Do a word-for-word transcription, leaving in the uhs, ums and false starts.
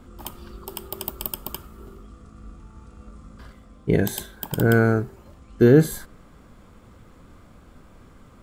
Yes, uh, this